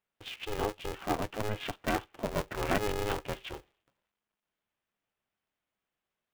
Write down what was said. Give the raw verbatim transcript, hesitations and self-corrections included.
suffisant qu'il faut retourner sur Terre pour replonger le mini en question.